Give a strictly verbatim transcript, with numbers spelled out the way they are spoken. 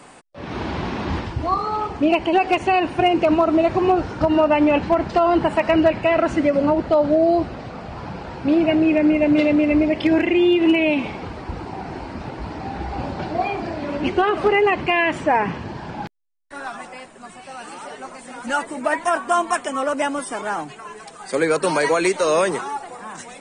Mira, esta es la casa del frente, amor. Mira cómo, cómo dañó el portón. Está sacando el carro, se llevó un autobús. Mira, mira, mira, mira, mira, mira, qué horrible. Esto afuera de la casa. Nos tumbó el portón para que no lo habíamos cerrado. Eso lo iba a tumbar igualito, doña.